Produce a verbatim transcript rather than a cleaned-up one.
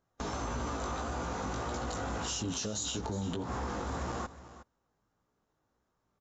Сейчас, секунду.